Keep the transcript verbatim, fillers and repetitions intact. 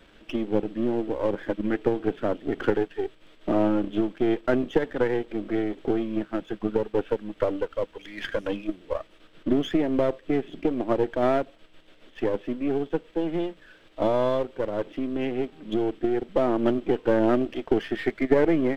की वर्दियों और हेलमेटों के साथ ये खड़े थे, जो कि अनचेक रहे क्योंकि कोई यहाँ से गुजर बसर मुतल्लका पुलिस का नहीं हुआ। दूसरी अहम बात कि इसके मुहर्रिकात सियासी भी हो सकते हैं और कराची में एक जो देरपा अमन के क़याम की कोशिशें की जा रही हैं